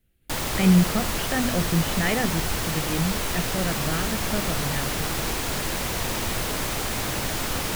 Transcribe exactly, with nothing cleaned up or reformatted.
Einen Kopfstand auf dem Schneidersitz zu gewinnen, erfordert wahre Körperbeherrschung.